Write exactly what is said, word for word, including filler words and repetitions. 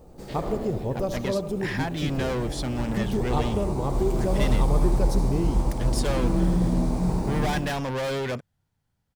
আপনাকে হতাশ করার জন্য how do you know if someone has really আপনার মাপের জামা আমাদের কাছে নেই and so we ride down the road